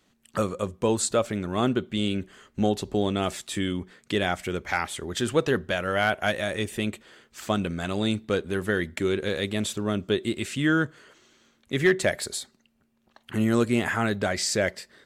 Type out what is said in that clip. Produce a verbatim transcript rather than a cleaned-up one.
of, of both stuffing the run, but being multiple enough to get after the passer, which is what they're better at, I, I think, fundamentally, but they're very good against the run. But if you're if you're Texas and you're looking at how to dissect